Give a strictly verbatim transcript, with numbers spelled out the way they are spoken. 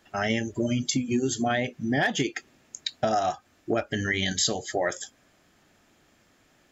I am going to use my magic uh, weaponry and so forth.